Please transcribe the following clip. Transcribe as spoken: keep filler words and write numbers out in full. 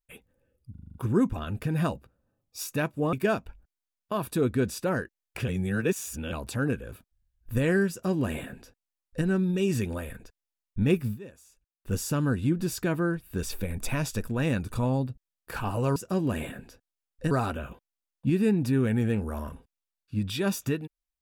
Groupon can help. Step one, wake up. Off to a good start. There's an alternative. There's a land. An amazing land. Make this the summer you discover this fantastic land called Colorado's a land. Colorado. You didn't do anything wrong. You just didn't.